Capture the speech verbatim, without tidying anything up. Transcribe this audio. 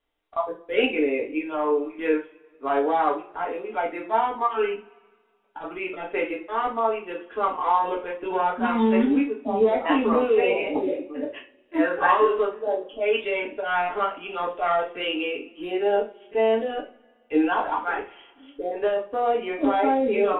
I was thinking it, you know, we just, like, wow, we, I, we like, did Bob Marley, I believe I said, did Bob Marley just come all up and through our conversation? Mm-hmm. We just talking yes, about what I'm saying. As all of us, like K J started, you know, started singing, get up, stand up, and I, I'm like, stand up for your right, you know,